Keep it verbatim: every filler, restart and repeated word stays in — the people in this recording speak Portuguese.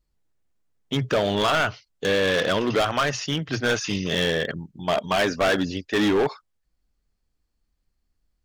Então, lá é, é um lugar mais simples, né, assim, é, mais vibe de interior.